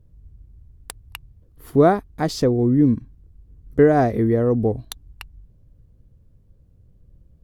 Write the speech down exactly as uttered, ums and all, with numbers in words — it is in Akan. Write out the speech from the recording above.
Fua ahyɛ wɔ wim bere a awia robɔ.